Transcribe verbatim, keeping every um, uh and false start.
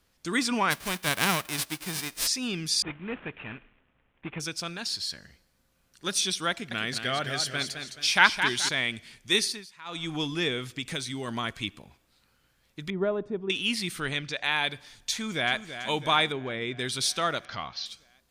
The reason why I point that out is because it seems significant because it's unnecessary. Let's just recognize, recognize God, God has spent, has spent chapters chapter. saying, this is how you will live because you are my people. It'd be relatively easy for him to add to that, to that oh, by the way, there's a startup cost.